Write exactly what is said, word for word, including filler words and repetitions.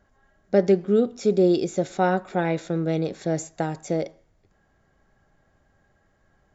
But the group today is a far cry from when it first started.